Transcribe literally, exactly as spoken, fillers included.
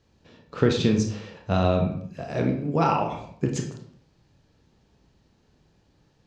Christians, um, I mean, wow, it's